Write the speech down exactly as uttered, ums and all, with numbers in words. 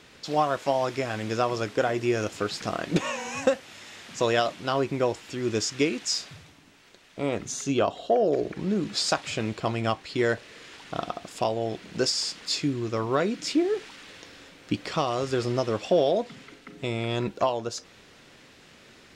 It's waterfall again, because that was a good idea the first time. So yeah, now we can go through this gate and see a whole new section coming up here. Uh, follow this to the right here, because there's another hole, and oh, this